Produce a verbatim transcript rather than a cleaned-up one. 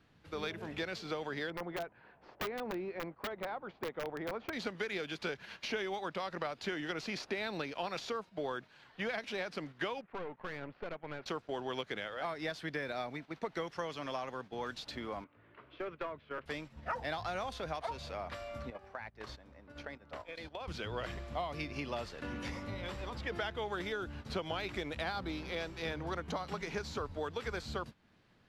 The lady from Guinness is over here, and then we got Stanley and Craig Haverstick over here. Let's show you some video just to show you what we're talking about, too. You're going to see Stanley on a surfboard. You actually had some GoPro crams set up on that surfboard we're looking at, right? Oh, yes, we did. Uh, we, we put GoPros on a lot of our boards to um, show the dog surfing, and it also helps us uh, you know, practice and, and train the dog. And he loves it, right? Oh, he, he loves it. and, and let's get back over here to Mike and Abby, and, and we're going to talk. Look at his surfboard. Look at this surf.